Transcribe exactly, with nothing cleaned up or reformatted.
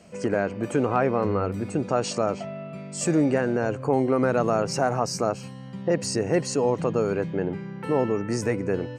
Bitkiler, bütün hayvanlar, bütün taşlar, sürüngenler, konglomeralar, serhaslar, hepsi, hepsi ortada öğretmenim. Ne olur biz de gidelim.